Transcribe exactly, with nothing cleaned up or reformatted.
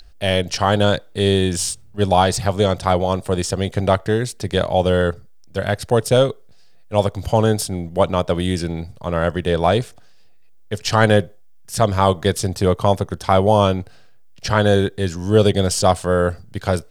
and China is relies heavily on Taiwan for the semiconductors to get all their their exports out and all the components and whatnot that we use in on our everyday life. If China somehow gets into a conflict with Taiwan, China is really going to suffer because